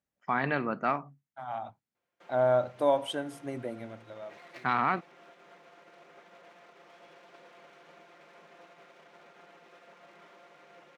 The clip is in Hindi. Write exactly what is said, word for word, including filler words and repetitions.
फाइनल बताओ। हाँ। अ, तो ऑप्शंस नहीं देंगे मतलब आप? हाँ हाँ।